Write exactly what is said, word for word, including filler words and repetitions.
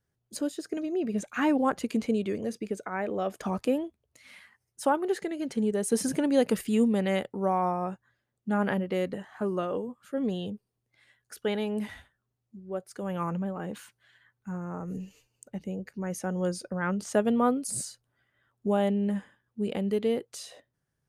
So it's just gonna be me because I want to continue doing this because I love talking. So I'm just gonna continue this. This is gonna be like a few minute raw, non-edited hello from me explaining what's going on in my life. Um, I think my son was around seven months when we ended it.